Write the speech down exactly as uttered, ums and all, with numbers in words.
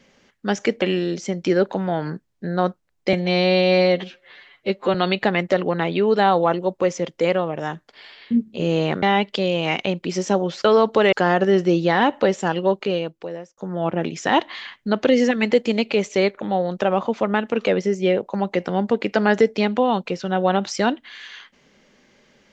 más que el sentido como no tener económicamente alguna ayuda o algo pues certero, ¿verdad? Eh, ya que empieces a buscar todo por buscar desde ya, pues algo que puedas como realizar. No precisamente tiene que ser como un trabajo formal porque a veces lle- como que toma un poquito más de tiempo, aunque es una buena opción,